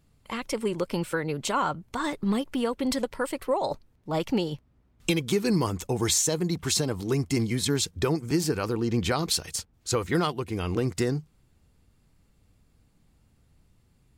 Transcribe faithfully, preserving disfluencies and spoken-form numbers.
actively looking for a new job, but might be open to the perfect role, like me. In a given month, over seventy percent of LinkedIn users don't visit other leading job sites. So if you're not looking on LinkedIn...